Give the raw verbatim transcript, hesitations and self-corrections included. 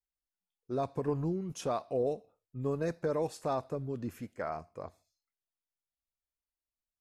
La pronuncia "o" non è però stata modificata.